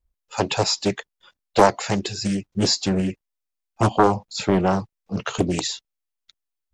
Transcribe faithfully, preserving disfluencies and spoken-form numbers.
Fantastik, Dark Fantasy, Mystery, Horror, Thriller und Krimis.